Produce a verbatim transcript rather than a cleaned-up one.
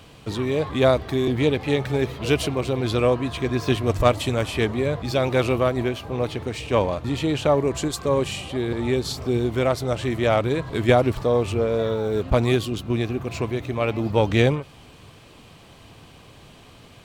Jak wiele pięknych rzeczy możemy zrobić, kiedy jesteśmy otwarci na siebie i zaangażowani we wspólnocie Kościoła. Dzisiejsza uroczystość jest wyrazem naszej wiary, wiary w to, że Pan Jezus był nie tylko człowiekiem, ale był Bogiem.